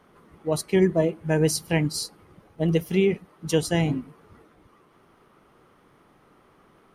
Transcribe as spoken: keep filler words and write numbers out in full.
was killed by, by his friends when they freed Joseon.